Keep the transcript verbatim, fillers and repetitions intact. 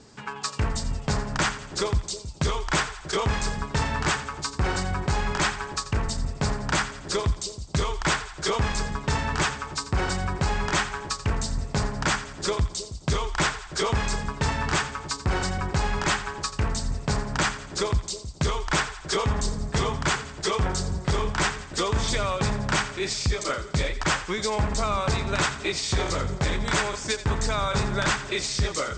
Go, go, go. Go, go, go. Go, go, go. Go, go, go, go, go, go, go, shorty. It's your birthday. We gon' party like it's your birthday. We gon' sip Bacardi like it's your birthday.